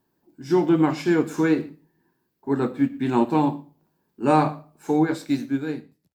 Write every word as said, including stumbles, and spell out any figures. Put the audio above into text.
Jour de marché au fouet, qu'on l'a pu depuis longtemps, là, faut voir ce qui se buvait.